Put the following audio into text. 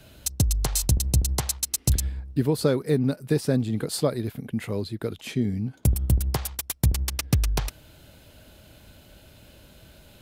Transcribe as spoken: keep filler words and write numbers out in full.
You've also, in this engine, you've got slightly different controls. You've got a tune.